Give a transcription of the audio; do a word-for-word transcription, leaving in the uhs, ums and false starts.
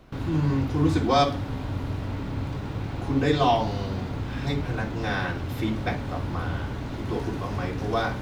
อืมคุณรู้สึกว่าคุณได้ลองให้พนักงานฟีดแบ็กกลับมาที่ตัวคุณบ้างไหมเพราะว่า